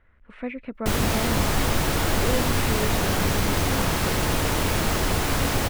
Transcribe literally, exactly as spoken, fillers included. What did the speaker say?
But Frederick had brought him down.